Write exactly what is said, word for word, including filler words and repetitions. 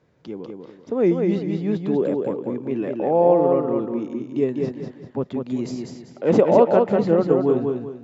K-pop. So we use we use to airport. We mean like all around the world, we Indians, Portuguese. I say all countries around the world.